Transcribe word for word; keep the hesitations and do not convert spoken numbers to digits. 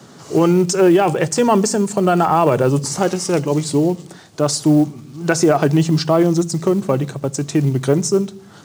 Und äh, ja, erzähl mal ein bisschen von deiner Arbeit. Also zurzeit ist es ja, glaube ich, so, dass du, dass ihr halt nicht im Stadion sitzen könnt, weil die Kapazitäten begrenzt sind,